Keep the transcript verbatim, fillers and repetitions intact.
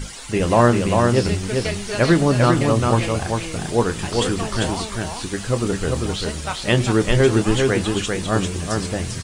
The alarm, the alarm given, given. Everyone mounted on horseback, horseback, in order to pursue the prince, to recover the prisoners, and to repair the disgrace which the army had sustained.